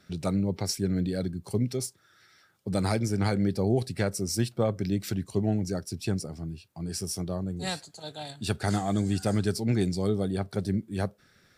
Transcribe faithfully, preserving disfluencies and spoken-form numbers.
Würde dann nur passieren, wenn die Erde gekrümmt ist. Und dann halten sie einen halben Meter hoch, die Kerze ist sichtbar, Beleg für die Krümmung und sie akzeptieren es einfach nicht. Und ich sitze dann da und denke, ja, total geil. Ich habe keine Ahnung, wie ich damit jetzt umgehen soll, weil ihr habt gerade, ihr habt